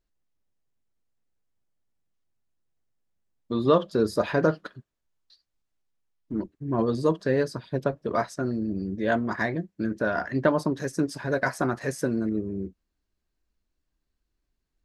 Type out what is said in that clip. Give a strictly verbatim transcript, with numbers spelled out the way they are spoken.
بالظبط صحتك. ما بالظبط، هي صحتك تبقى احسن. دي اهم حاجه، ان انت انت مثلا بتحس ان صحتك احسن، هتحس ان ال...